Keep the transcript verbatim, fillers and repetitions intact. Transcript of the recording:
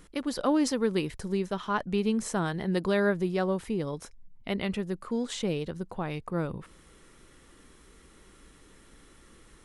It was always a relief to leave the hot beating sun and the glare of the yellow fields and enter the cool shade of the quiet grove.